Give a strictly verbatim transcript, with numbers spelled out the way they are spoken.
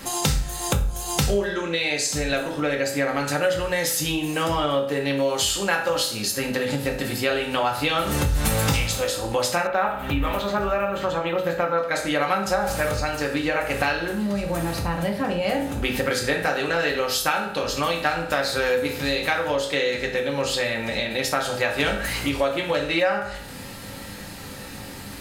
Un lunes en la brújula de Castilla-La Mancha no es lunes si no tenemos una dosis de inteligencia artificial e innovación. Esto es Rumbo Startup y vamos a saludar a nuestros amigos de Startup Castilla-La Mancha. Esther Sánchez Villara, ¿qué tal? Muy buenas tardes, Javier. Vicepresidenta de uno de los tantos, ¿no? y tantas eh, vicecargos que, que tenemos en, en esta asociación. Y Joaquín Buendía,